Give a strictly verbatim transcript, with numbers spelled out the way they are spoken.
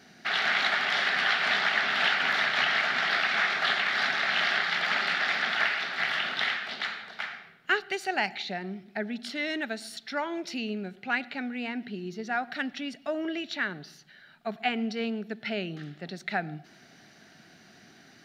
At this election, a return of a strong team of Plaid Cymru M Ps is our country's only chance of ending the pain that has come.